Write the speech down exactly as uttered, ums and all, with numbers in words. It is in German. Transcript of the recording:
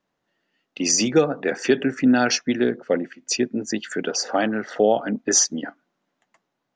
Die Sieger der Viertelfinalspiele qualifizierten sich für das Final Four in Izmir.